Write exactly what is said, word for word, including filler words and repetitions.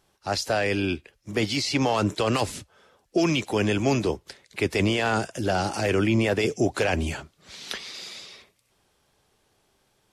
hasta el bellísimo Antonov, único en el mundo que tenía la aerolínea de Ucrania.